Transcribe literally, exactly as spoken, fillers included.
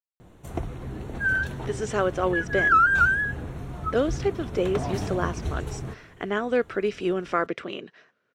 This is how it's always been. Those type of days used to last months, and now they're pretty few and far between.